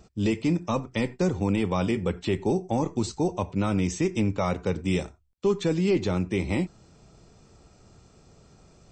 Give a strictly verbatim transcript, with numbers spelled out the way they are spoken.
लेकिन अब एक्टर होने वाले बच्चे को और उसको अपनाने से इनकार कर दिया। तो चलिए जानते हैं